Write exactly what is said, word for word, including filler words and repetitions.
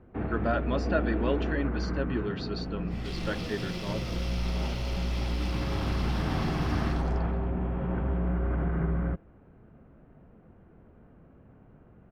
Acrobat must have a well-trained vestibular system, the spectator thought.